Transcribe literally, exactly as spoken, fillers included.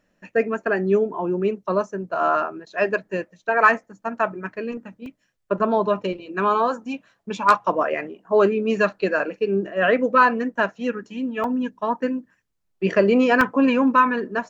تحتاج مثلا يوم او يومين خلاص انت مش قادر تشتغل، عايز تستمتع بالمكان اللي انت فيه، فده موضوع تاني. انما انا قصدي مش عقبه، يعني هو ليه ميزه في كده، لكن عيبه بقى ان انت في روتين يومي قاتل بيخليني انا كل يوم بعمل نفس